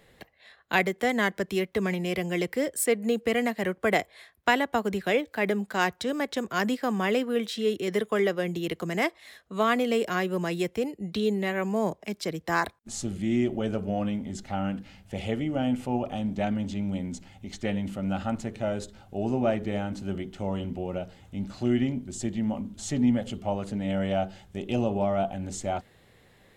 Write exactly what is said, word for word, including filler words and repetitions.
அடுத்த நாற்பத்தி எட்டு மணி நேரங்களுக்கு சிட்னி பெருநகர் உட்பட பல பகுதிகள் கடும் காற்று மற்றும் அதிக மழை வீழ்ச்சியை எதிர்கொள்ள வேண்டியிருக்கும் என வானிலை ஆய்வு மையத்தின் டீன் நெரமோ எச்சரித்தார். Severe weather warning is current for heavy rainfall and damaging winds extending from the Hunter Coast all the way down to the Victorian border, including the Sydney, Sydney metropolitan area, the Illawarra and the South.